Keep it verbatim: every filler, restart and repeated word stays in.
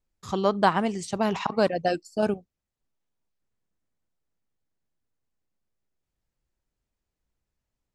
الخلاط ده عامل شبه الحجرة ده يكسره.